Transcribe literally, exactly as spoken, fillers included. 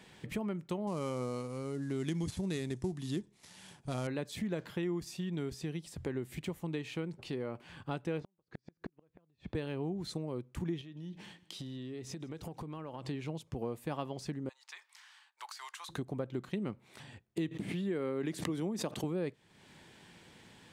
Et puis en même temps, euh, le, l'émotion n'est, n'est pas oubliée. Euh, là-dessus, il a créé aussi une série qui s'appelle Future Foundation, qui est euh, intéressante parce que c'est ce que devraient faire des super-héros, où sont euh, tous les génies qui essaient de mettre en commun leur intelligence pour euh, faire avancer l'humanité. Donc c'est autre chose que combattre le crime. Et puis euh, l'explosion, il s'est retrouvé avec